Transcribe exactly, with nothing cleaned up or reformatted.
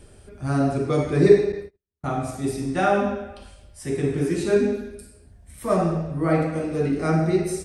Hands above the hip, palms facing down. Second position, thumb right under the armpits.